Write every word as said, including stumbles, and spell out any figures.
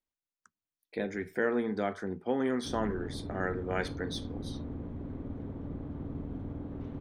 Kadri Farley and Doctor Napoleon Saunders are the vice principals.